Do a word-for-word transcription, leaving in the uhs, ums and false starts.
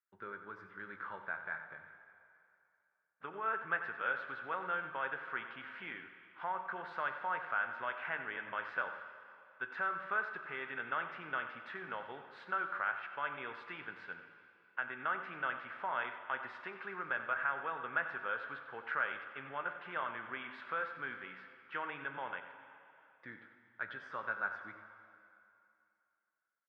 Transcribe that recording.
although it wasn't really called that back then. The word metaverse was well known by the freaky few, hardcore sci-fi fans like Henry and myself. The term first appeared in a nineteen ninety-two novel, Snow Crash, by Neal Stephenson. And in nineteen ninety-five, I distinctly remember how well the metaverse was portrayed in one of Keanu Reeves' first movies, Johnny Mnemonic. Dude, I just saw that last week.